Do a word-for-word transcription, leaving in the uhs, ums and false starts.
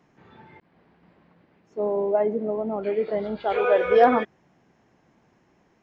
So guys in लोगों ने already training चालू कर दिया। हम